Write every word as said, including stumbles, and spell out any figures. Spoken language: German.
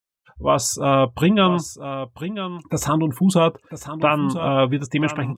was äh, bringen, was, äh, bringen, das Hand und Fuß hat, das Hand und dann Fuß hat, äh, wird es dementsprechend